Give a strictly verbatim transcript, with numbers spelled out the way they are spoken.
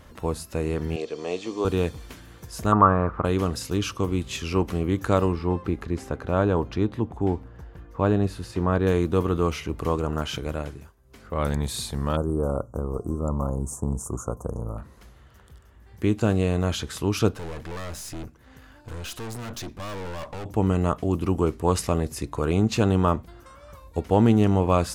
postaje Mir Međugorje. S nama je fra Ivan Slišković, župni vikar u župi Krista Kralja u Čitluku. Hvaljeni su si Marija i dobrodošli u program našega radija. Hvaljeni su si Marija, evo i vama i svim slušateljima. Pitanje našeg slušatelja glasi: što znači Pavlova opomena u drugoj poslanici Korinćanima? Opominjemo vas